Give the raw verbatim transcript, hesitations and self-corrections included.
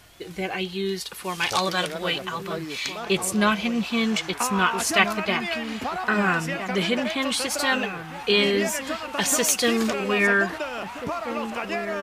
that I used for my All About a Boy album. It's not Hidden Hinge, it's not Stack the Deck. Um, the Hidden Hinge system is a system where